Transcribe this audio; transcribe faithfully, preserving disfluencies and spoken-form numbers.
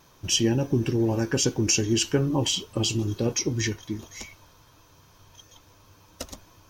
L'anciana controlarà que s'aconseguisquen els esmentats objectius.